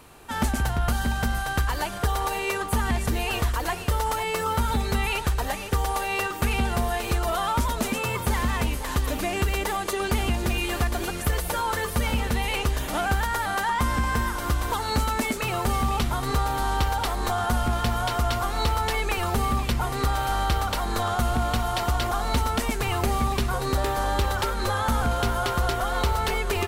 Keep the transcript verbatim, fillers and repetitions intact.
I like the way you touch me, I like the way you hold me, I like the way you feel when you hold me tight. But baby, don't you leave me, you got the looks that's so deceiving. Oh, amor in mi amor, amor, amor in mi amor, amor, amor in mi amor, amor, amor in mi